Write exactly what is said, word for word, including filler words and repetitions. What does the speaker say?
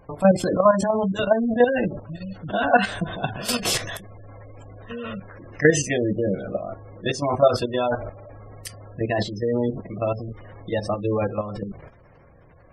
Phải sợi nói sao không được anh ơi. Chris is gonna be doing it a lot. This is my first video. They can actually see me in person. Yes, I'll do it a lot.